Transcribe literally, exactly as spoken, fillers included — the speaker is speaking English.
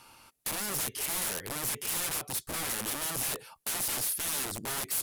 It means they care. It means they care about this program. It means that us as fans will